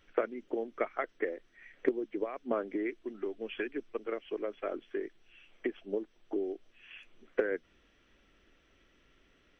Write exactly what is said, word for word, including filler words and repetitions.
स्थानीय कौम का हक है कि वो जवाब मांगे उन लोगों से जो पंद्रह सोलह साल से इस मुल्क को